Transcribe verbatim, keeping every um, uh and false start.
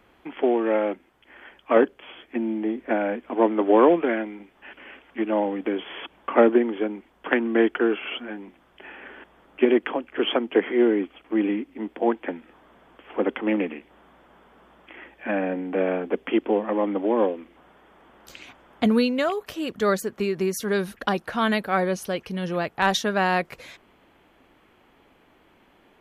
for uh, arts in the uh, around the world, and you know, there's carvings and printmakers, and get a culture center here is really important for the community and uh, the people around the world. And we know Cape Dorset, the, these sort of iconic artists like Kinujuak Ashevak,